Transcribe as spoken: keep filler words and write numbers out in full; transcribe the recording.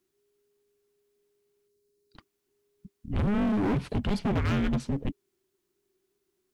كنت بسمع معاه بس